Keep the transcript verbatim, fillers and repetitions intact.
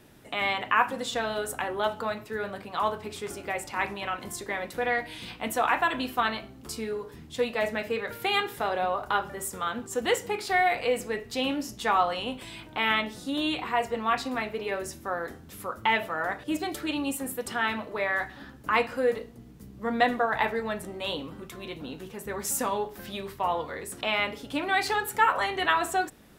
And after the shows, I love going through and looking at all the pictures you guys tag me in on Instagram and Twitter. And so I thought it'd be fun to show you guys my favorite fan photo of this month. So this picture is with James Jolly, and he has been watching my videos for forever. He's been tweeting me since the time where I could remember everyone's name who tweeted me because there were so few followers. And he came to my show in Scotland, and I was so excited.